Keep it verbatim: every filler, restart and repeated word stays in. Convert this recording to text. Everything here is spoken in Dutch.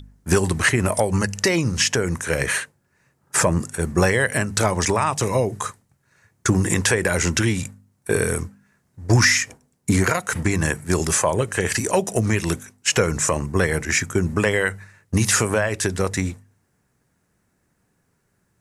wilde beginnen al meteen steun kreeg van uh, Blair. En trouwens later ook, toen in tweeduizend drie uh, Bush Irak binnen wilde vallen, kreeg hij ook onmiddellijk steun van Blair. Dus je kunt Blair niet verwijten dat hij